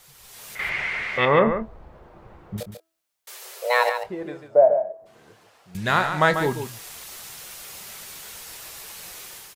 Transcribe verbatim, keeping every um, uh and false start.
Huh? Now kid is back. Not Michael.